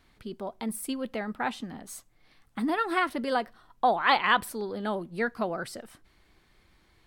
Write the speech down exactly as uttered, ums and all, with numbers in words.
people and see what their impression is. And they don't have to be like, oh, I absolutely know you're coercive.